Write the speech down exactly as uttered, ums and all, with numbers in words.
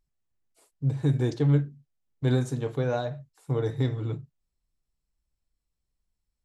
De, de hecho, me, me lo enseñó fue Dae, por ejemplo.